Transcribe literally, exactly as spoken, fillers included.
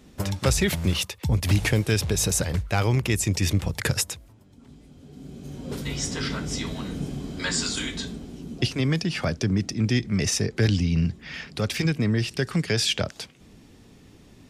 Was hilft nicht und wie könnte es besser sein? Darum geht es in diesem Podcast. Nächste Station, Messe Süd. Ich nehme dich heute mit in die Messe Berlin. Dort findet nämlich der Kongress statt.